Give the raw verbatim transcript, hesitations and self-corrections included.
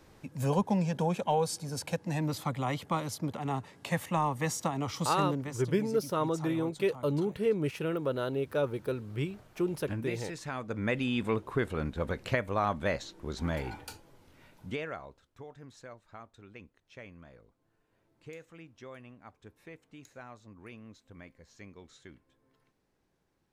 Die Wirkung hier durchaus dieses Kettenhemdes vergleichbar ist mit einer Kevlar-Weste, einer schusshinnenden Weste. विभिन्न सामग्रियों के अनूठे मिश्रण बनाने का विकल्प भी चुन सकते हैं. And this is how the medieval equivalent of a Kevlar vest was made. Geralt taught himself how to link chainmail, carefully joining up to fifty thousand rings to make a single suit.